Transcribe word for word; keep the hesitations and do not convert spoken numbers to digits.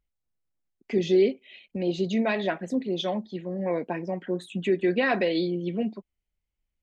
que j'ai, mais j'ai du mal. J'ai l'impression que les gens qui vont, heu, par exemple, au studio de yoga, beh, ils y vont pour